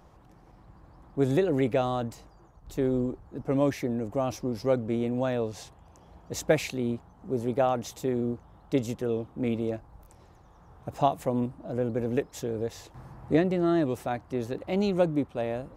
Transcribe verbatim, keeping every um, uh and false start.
with little regard to the promotion of grassroots rugby in Wales, especially with regards to digital media, apart from a little bit of lip service. The undeniable fact is that any rugby player